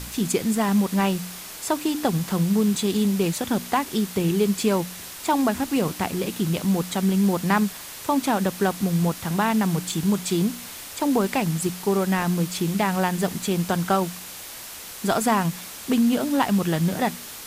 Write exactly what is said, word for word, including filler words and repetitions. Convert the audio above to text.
chỉ diễn ra một ngày sau khi Tổng thống Moon Jae-in đề xuất hợp tác y tế liên triều. Trong bài phát biểu tại lễ kỷ niệm một trăm lẻ một năm phong trào độc lập mùng một tháng ba năm một nghìn chín trăm mười chín, trong bối cảnh dịch Corona mười chín đang lan rộng trên toàn cầu. Rõ ràng, Bình Nhưỡng lại một lần nữa đặt